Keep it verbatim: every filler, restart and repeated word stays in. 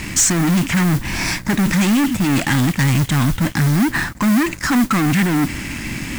xưa hay không. Theo tôi thấy thì ở tại chỗ tôi ở, con nít không còn ra đường